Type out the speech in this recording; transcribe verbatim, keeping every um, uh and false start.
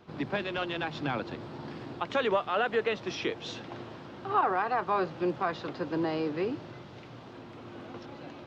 depending on your nationality. I'll tell you what, I'll have you against the ships. All right, I've always been partial to the Navy.